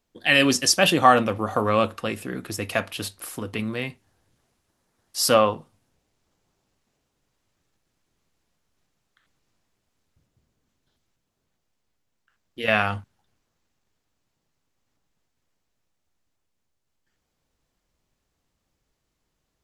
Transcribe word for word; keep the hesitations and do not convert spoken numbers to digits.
And it was especially hard on the heroic playthrough because they kept just flipping me. So, yeah.